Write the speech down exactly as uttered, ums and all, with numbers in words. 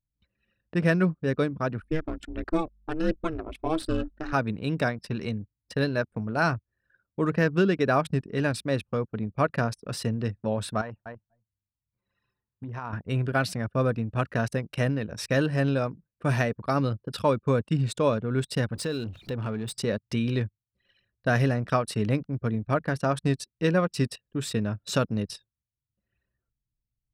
Det kan du ved at gå ind på radio fire punktum d k, og nede i bunden af vores forside, der har vi en indgang til en Talentlab formular, hvor du kan vedlægge et afsnit eller en smagsprøve på din podcast og sende det vores vej. Vi har ingen begrænsninger for, hvad din podcast den kan eller skal handle om, for her i programmet, der tror vi på, at de historier, du har lyst til at fortælle, dem har vi lyst til at dele. Der er heller en krav til længden på din podcast-afsnit, eller hvor tit du sender sådan et.